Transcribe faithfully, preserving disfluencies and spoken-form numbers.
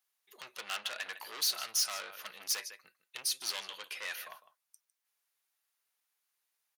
und benannte eine große Anzahl von Insekten, insbesondere Käfer.